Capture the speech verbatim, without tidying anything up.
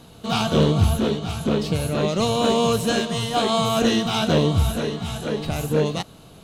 منو چرا روز میاری منو کرب و